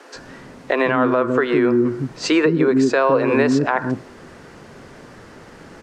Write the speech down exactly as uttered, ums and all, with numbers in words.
and in our love for you, see that you excel in this act